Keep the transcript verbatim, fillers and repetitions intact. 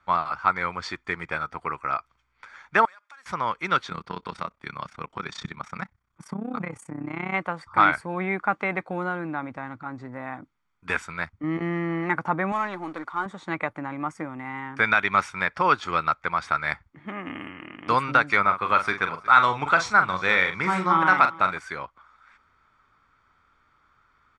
まあ羽をむしってみたいなところから。でもやっぱりその命の尊さっていうのはそこで知りますね。そうですね。確かにはい。そういう過程でこうなるんだみたいな感じで。ですね。うーん、なんか食べ物に本当に感謝しなきゃってなりますよね。ってなりますね。当時はなってましたね。うーん、どんだけお腹が空いても、あの昔なので水はい飲めなかはい。ったんですよ。